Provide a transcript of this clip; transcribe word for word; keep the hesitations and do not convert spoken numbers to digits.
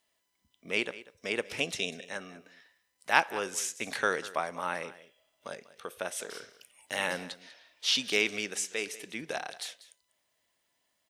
made a made a painting, and that was encouraged by my like professor, and she gave me the space to do that.